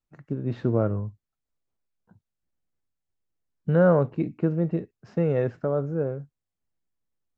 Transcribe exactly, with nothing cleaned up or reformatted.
Aqui diz Subaru. Não, aqui, aqui eu devia ter... Sim, é isso que estava a dizer.